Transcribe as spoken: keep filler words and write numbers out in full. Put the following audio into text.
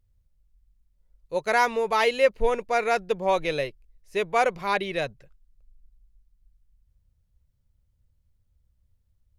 ओकरा मोबाइले फोन पर रद्द भऽ गेलैक से बड़ भारी रद्द।